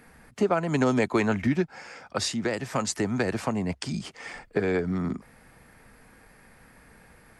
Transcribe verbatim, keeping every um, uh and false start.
Det var nemlig noget med at gå ind og lytte og sige, hvad er det for en stemme, hvad er det for en energi? Øhm,